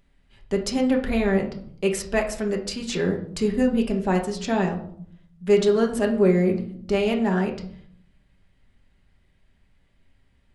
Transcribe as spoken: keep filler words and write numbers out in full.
The tender parent expects from the teacher to whom he confides his child vigilance unwearied, day and night,